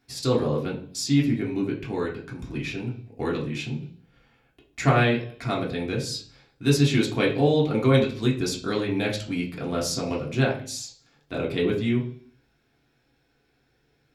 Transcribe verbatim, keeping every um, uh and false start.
Still relevant. See if you can move it toward completion or deletion. Try commenting this. This issue is quite old. I'm going to delete this early next week unless someone objects. That okay with you?